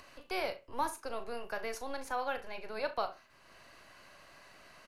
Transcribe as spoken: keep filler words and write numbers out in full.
でマスクの文化でそんなに騒がれてないけど、やっぱ